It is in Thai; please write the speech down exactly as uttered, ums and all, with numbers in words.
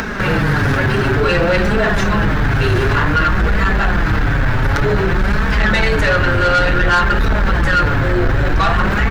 มันมีที่คุยไว้ที่แบบช่วงปีที่ผ่านมาคุณท่านแบบกูแค่ไม่ได้เจอมันเลยเวลามันเข้ามาเจอกูกูก็ทำใจ